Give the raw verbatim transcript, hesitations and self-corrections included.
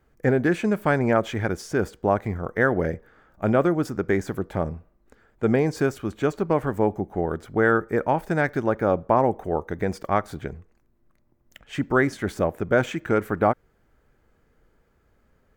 In addition to finding out she had a cyst blocking her airway, another was at the base of her tongue. The main cyst was just above her vocal cords, where it often acted like a bottle cork against oxygen. She braced herself the best she could for Doctor